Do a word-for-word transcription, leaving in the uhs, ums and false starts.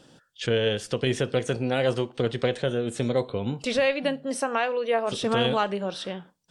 čo je stopäťdesiat percent nárast proti predchádzajúcim rokom. Čiže evidentne sa majú ľudia horšie, to, to majú je... mladí horšie.